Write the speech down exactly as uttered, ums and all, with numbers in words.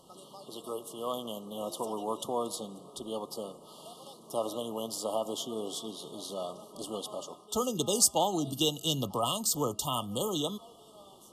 is a great feeling, and you know, it's what we work towards, and to be able to to have as many wins as I have this year is is is, uh, is really special. Turning to baseball, we begin in the Bronx, where Tom Merriam